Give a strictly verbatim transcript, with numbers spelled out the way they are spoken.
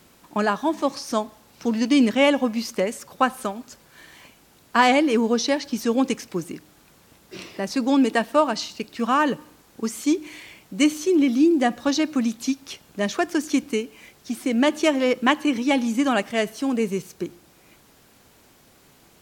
en la renforçant pour lui donner une réelle robustesse croissante à elle et aux recherches qui seront exposées. La seconde métaphore architecturale aussi dessine les lignes d'un projet politique, d'un choix de société qui s'est matérialisé dans la création des E S P.